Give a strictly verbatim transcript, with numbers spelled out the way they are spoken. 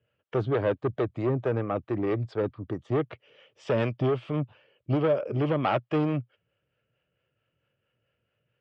dass wir heute bei dir in deinem Atelier im zweiten Bezirk sein dürfen. Lieber, lieber Martin,